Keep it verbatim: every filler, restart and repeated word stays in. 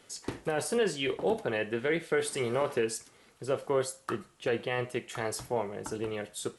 Now, as soon as you open it, the very first thing you notice is, of course, the gigantic transformer. It's a linear